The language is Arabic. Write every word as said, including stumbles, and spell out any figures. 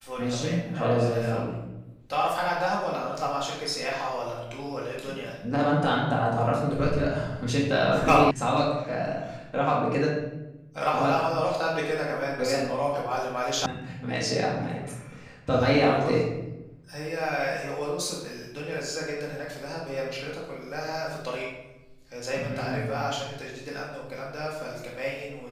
ماشي. ماشي خلاص زي الفل. آه، تعرف حاجة عن دهب ولا هنطلع مع شركة سياحة ولا هتوه ولا ايه الدنيا؟ لا ما انت انت هتعرفني دلوقتي بقى، مش انت في صحابك آه، راحوا قبل كده؟ راح لا ولا انا رحت قبل كده كمان بس بجد؟ المراكب معلم معلش. ماشي يا عم عادي. طب هي عملت بص، ايه؟ هي هي هو بص الدنيا لذيذة جدا هناك في دهب، هي مشكلتها كلها في الطريق. زي ما انت عارف مم. بقى عشان تجديد الامن والكلام ده، فالكمائن